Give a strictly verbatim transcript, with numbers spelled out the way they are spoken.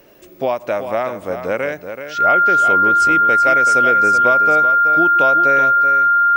poate avea în vedere și alte soluții pe care să le dezbată cu toate